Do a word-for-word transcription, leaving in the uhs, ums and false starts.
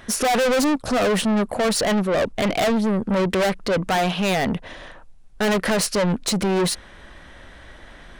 This letter was enclosed in a coarse envelope and evidently directed by a hand unaccustomed to the use